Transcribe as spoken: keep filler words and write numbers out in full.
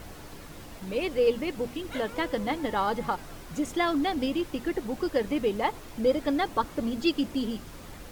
में railway booking क्लर्कै कन्नै नराज हा जिसलै उ'न्नै मेरी टिकट बुक करदे बेल्लै मेरे कन्नै बदतमीजी कीती ही।